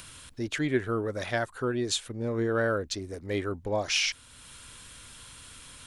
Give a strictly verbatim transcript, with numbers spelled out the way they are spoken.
They treated her with a half-courteous familiarity that made her blush.